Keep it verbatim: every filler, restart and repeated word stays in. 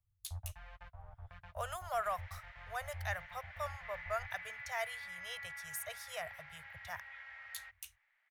Onumeruak wani ƙarfafan babban abin tarihi ne da ke tsakiyar Abeokuta.